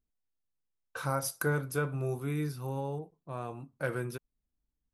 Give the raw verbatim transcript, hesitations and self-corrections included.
खासकर जब मूवीज हो एवेंजर